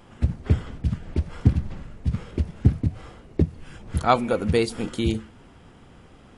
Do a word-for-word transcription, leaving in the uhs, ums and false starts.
I haven't got the basement key.